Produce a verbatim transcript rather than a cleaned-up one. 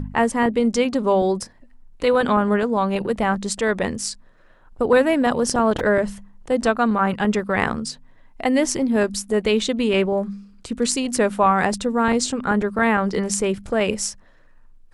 as had been digged of old. They went onward along it without disturbance. But where they met with solid earth, they dug a mine underground, and this in hopes that they should be able to proceed so far as to rise from underground in a safe place.